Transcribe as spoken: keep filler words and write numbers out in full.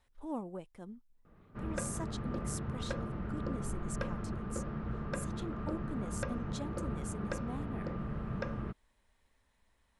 Poor Wickham! There is such an expression of goodness in his countenance, such an openness and gentleness in his manner.